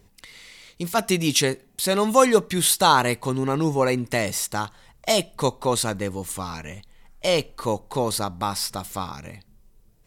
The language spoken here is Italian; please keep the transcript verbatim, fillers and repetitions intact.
Infatti dice: se non voglio più stare con una nuvola in testa, ecco cosa devo fare, ecco cosa basta fare.